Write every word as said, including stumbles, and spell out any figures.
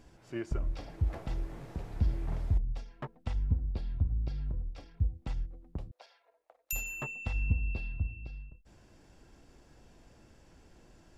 See you soon.